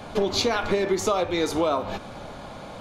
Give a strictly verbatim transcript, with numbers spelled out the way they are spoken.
Chap here beside me as well.